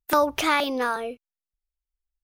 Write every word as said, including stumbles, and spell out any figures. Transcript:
volcano